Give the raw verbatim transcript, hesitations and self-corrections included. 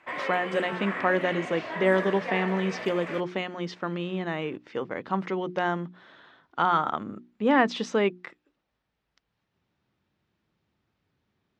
friends, and I think part of that is, like, their little families feel like little families for me, and I feel very comfortable with them. Um, yeah, it's just like